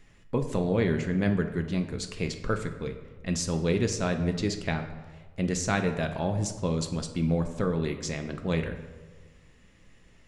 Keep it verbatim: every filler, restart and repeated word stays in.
Both the lawyers remembered Gordienko's case perfectly, and so laid aside Mitya's cap and decided that all his clothes must be more thoroughly examined later.